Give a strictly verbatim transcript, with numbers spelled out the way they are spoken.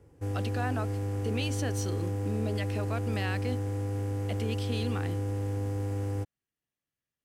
Og det gør jeg nok det meste af tiden, men jeg kan jo godt mærke, at det ikke er hele mig.